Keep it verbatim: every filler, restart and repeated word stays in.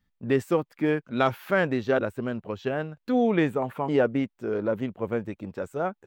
de sorte que la fin déjà de la semaine prochaine, tous les enfants qui habitent la ville-province de Kinshasa